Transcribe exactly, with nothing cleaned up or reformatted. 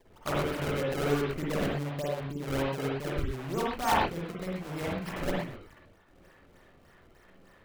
Real fast,